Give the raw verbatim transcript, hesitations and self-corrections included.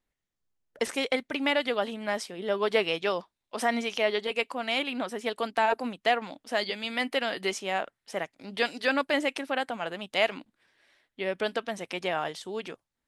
Es que el primero llegó al gimnasio y luego llegué yo. O sea, ni siquiera yo llegué con él y no sé si él contaba con mi termo. O sea, yo en mi mente no decía, ¿será? que- Yo, yo no pensé que él fuera a tomar de mi termo. Yo de pronto pensé que llevaba el suyo.